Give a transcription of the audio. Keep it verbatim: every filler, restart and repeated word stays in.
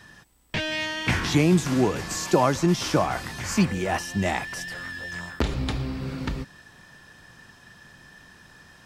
James Woods stars in Shark. C B S Next.